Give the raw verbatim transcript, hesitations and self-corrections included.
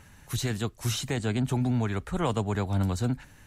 구시대적, 구시대적인 종북몰이로 표를 얻어보려고 하는 것은